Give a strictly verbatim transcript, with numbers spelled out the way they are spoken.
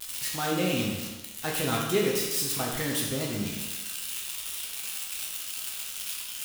My name. I cannot give it since my parents abandoned me.